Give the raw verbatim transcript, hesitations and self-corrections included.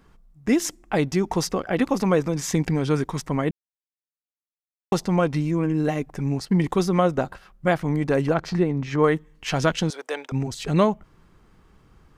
this ideal customer, ideal customer is not the same thing as just a customer. What customer do you like the most? Maybe the customers that buy from you that you actually enjoy transactions with them the most. You're not